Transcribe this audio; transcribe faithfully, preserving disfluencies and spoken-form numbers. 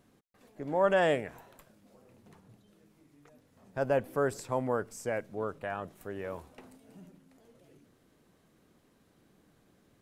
Good morning. How'd that first homework set work out for you?